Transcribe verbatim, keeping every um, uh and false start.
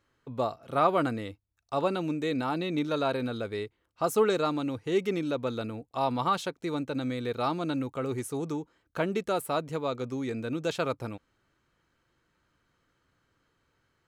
ಬ ರಾವಣನೇ, ಅವನ ಮುಂದೆ ನಾನೇ ನಿಲ್ಲಲಾರೆನಲ್ಲವೇ ಹಸುಳೆ ರಾಮನು ಹೇಗೆ ನಿಲ್ಲಬಲ್ಲನು ಆ ಮಹಾಶಕ್ತಿವಂತನ ಮೇಲೆ ರಾಮನನ್ನು ಕಳುಹಿಸುವುದು ಖಂಡಿತ ಸಾಧ್ಯವಾಗದು ಎಂದನು ದಶರಥನು.